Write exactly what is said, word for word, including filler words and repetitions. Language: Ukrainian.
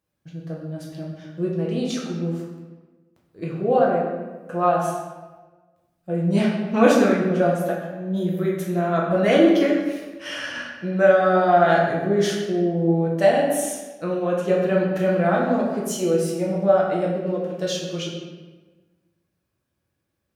Там у нас прям видно річку був, і гори, клас. Ні, можна мені, пожалуйста, мій вид на панельки, на вишку ТЕЦ. От, я прям, прям реально хотілося. Я могла, я думала про те, що, боже,